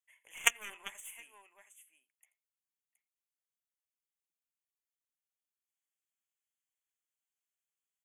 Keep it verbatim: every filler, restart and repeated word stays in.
الحلوة والوحش الحلوة والوحش فيه.